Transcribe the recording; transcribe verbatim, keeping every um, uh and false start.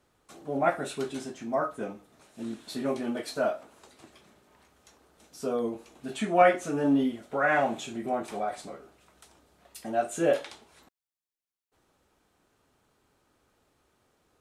little micro switches that you mark them, and you, so you don't get them mixed up. So the two whites and then the brown should be going to the wax motor. And that's it.